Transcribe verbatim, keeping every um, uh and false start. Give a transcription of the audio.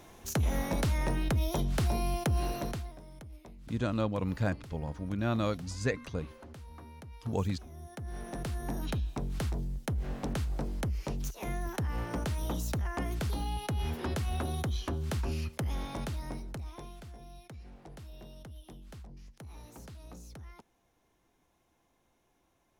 You don't know what I'm capable of. Well, we now know exactly what he's